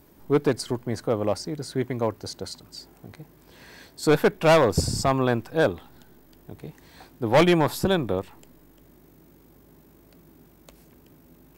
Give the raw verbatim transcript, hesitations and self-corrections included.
with its root mean square velocity, it is sweeping out this distance. Okay. So, if it travels some length L, okay, the volume of cylinder